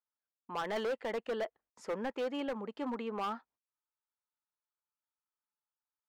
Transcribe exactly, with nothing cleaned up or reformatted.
மணலே கிடைக்கல, சொன்ன தேதியில முடிக்க முடியுமா?